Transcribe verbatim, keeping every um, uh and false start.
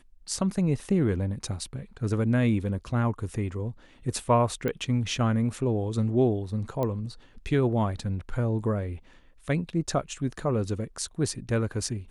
something ethereal in its aspect, as of a nave in a cloud cathedral, its far-stretching, shining floors and walls and columns, pure white and pearl grey, faintly touched with colours of exquisite delicacy,